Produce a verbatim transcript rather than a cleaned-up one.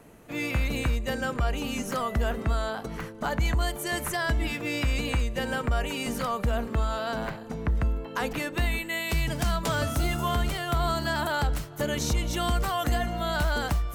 دل مریضو گرما پدی مت طبیبی دل مریضو گرما اگه بین این غم زیبای عالم ترشی جانو گرما